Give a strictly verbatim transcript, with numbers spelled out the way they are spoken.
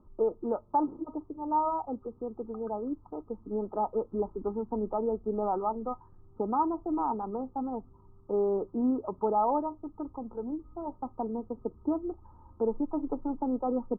Eh, no, tal como te señalaba, el presidente Piñera ha dicho que si mientras eh, la situación sanitaria hay que ir evaluando semana a semana, mes a mes, eh, y por ahora, ¿cierto?, el compromiso es hasta el mes de septiembre, pero si esta situación sanitaria se